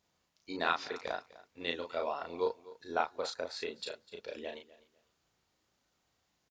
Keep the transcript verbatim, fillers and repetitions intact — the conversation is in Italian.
In Africa, nell'Okavango, l'acqua scarseggia e per gli animali